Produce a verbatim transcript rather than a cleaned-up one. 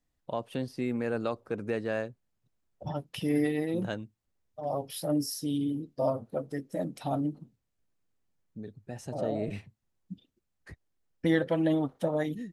Option C मेरा lock कर दिया जाए। ओके। धन। ऑप्शन सी लॉक कर देते हैं, धन। मेरे को पैसा अ, चाहिए। पेड़ पर नहीं उगता भाई।